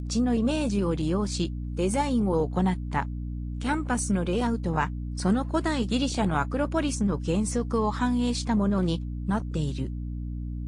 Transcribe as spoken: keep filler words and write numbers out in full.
地のイメージを利用し、デザインを行った。キャンパスのレイアウトは、その古代ギリシャのアクロポリスの原則を反映したものになっている。